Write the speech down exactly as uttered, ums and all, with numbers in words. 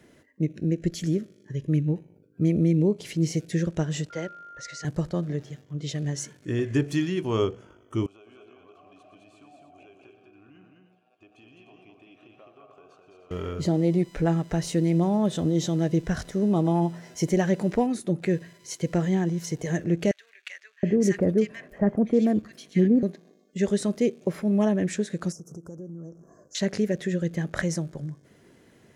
mes, mes petits livres avec mes mots, mes, mes mots qui finissaient toujours par « je t'aime », parce que c'est important de le dire, on ne le dit jamais assez. Et des petits livres que vous avez eu à votre disposition, vous avez peut-être lu, des petits livres qui étaient écrits par d'autres, est-ce que... J'en ai lu plein passionnément, j'en, ai, j'en avais partout, maman, c'était la récompense, donc euh, c'était pas rien un livre, c'était le cadeau, le cadeau, ça, le cadeau, comptait même, ça comptait même, mes livres. Je ressentais au fond de moi la même chose que quand c'était les cadeaux de Noël. Chaque livre a toujours été un présent pour moi.